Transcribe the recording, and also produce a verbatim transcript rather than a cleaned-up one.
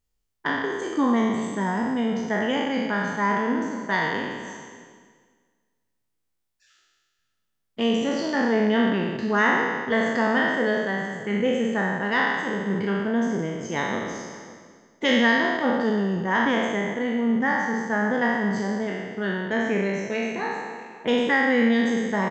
Antes de comenzar, me gustaría repasar unos detalles. Esta es una reunión virtual. Las cámaras de los asistentes están apagadas y los micrófonos silenciados. Tendrán la oportunidad de hacer preguntas usando la función de preguntas y respuestas. Esta reunión se está